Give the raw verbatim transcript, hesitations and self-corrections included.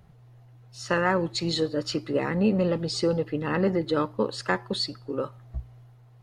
Sarà ucciso da Cipriani nella missione finale del gioco Scacco Siculo.